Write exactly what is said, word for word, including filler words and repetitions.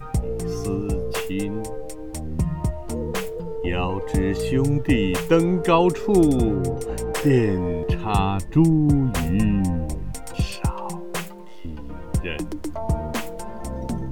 思亲。遥知兄弟登高处，电插茱萸少一人。